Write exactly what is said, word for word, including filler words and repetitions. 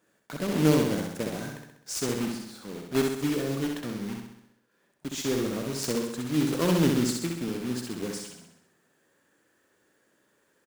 I don't know about that, Sylvie told, with the angry tone which she allowed herself to use only when speaking of Mister Weston.